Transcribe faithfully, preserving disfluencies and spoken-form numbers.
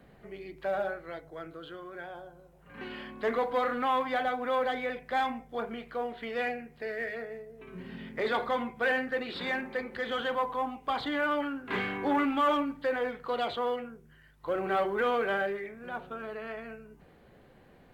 Mi guitarra cuando llora, tengo por novia la aurora y el campo es mi confidente. Ellos comprenden y sienten que yo llevo con pasión un monte en el corazón con una aurora en la frente.